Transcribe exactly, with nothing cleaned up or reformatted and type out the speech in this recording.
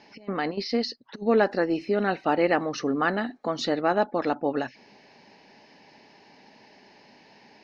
En Manises tuvo la tradición alfarera musulmana conservada por la población.